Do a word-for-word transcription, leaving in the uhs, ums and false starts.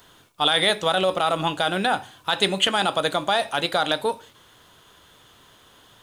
అలాగే త్వరలో ప్రారంభం కానున్న అతి ముఖ్యమైన పథకంపై అధికారులకు